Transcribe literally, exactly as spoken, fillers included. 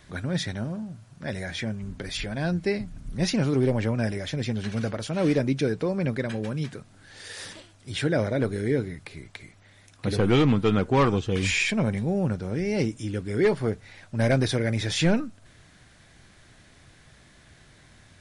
Las nueces, ¿no? Una delegación impresionante. Mirá, si nosotros hubiéramos llevado una delegación de ciento cincuenta personas, hubieran dicho de todo menos que éramos bonitos. Y yo la verdad lo que veo que... que, que, que se habló de un montón de acuerdos ahí. Yo no veo ninguno todavía, y, y lo que veo fue una gran desorganización